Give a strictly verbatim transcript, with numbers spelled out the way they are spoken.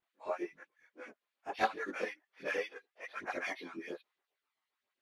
quality. But I challenge everybody today to take some kind of action on this.